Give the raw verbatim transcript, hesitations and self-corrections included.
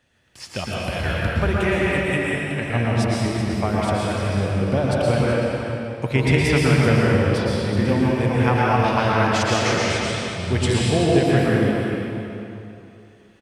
stuff better. But again, I'm not speaking to the Fireside the best, but okay, take something like Red Railroads. They don't, they don't have a lot of high-range structures, which is a whole different